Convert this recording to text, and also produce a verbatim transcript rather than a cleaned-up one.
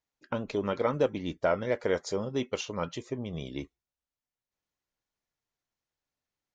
Anche una grande abilità nella creazione dei personaggi femminili.